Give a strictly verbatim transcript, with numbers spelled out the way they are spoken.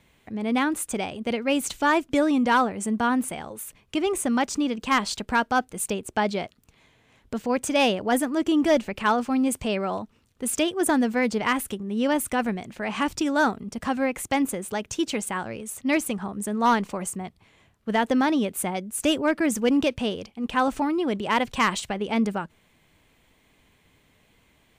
announced today that it raised five billion dollars in bond sales, giving some much-needed cash to prop up the state's budget. Before today, it wasn't looking good for California's payroll. The state was on the verge of asking the U S government for a hefty loan to cover expenses like teacher salaries, nursing homes, and law enforcement. Without the money, it said, state workers wouldn't get paid, and California would be out of cash by the end of October.